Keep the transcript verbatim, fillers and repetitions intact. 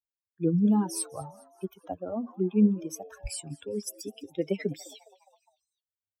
Le moulin à soie était alors l'une des attractions touristiques de Derby.